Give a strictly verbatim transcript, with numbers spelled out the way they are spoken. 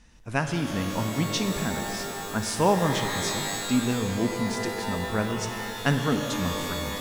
That evening, on reaching Paris, I saw Montreal dealer in walking sticks and umbrellas, and wrote to my friend.